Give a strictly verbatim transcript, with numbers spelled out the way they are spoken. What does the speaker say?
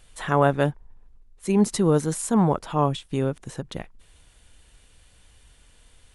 however, seems to us a somewhat harsh view of the subject.